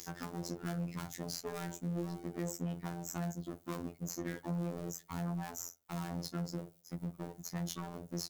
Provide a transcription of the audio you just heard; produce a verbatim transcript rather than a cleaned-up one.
Couples of manufactured storage removed that this may have the size of what we consider unused biomass uh, in terms of technical potential of this